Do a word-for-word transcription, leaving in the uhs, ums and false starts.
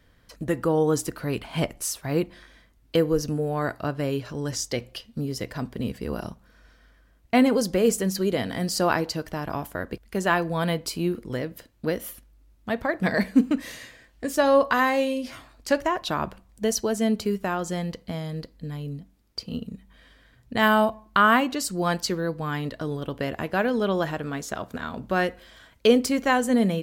the goal is to create hits, right? It was more of a holistic music company, if you will. And it was based in Sweden. And so I took that offer because I wanted to live with my partner. And so I took that job. This was in two thousand nineteen. Now, I just want to rewind a little bit. I got a little ahead of myself now, but in two thousand eight,